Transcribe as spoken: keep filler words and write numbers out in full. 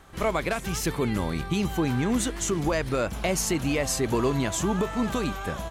Prova gratis con noi. Info e news sul web s d s bologna sub punto it.